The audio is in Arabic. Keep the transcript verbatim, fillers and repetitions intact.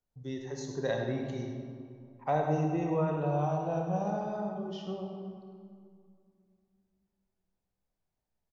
بتحسه كده أمريكي. حبيبي ولا على ماله شو.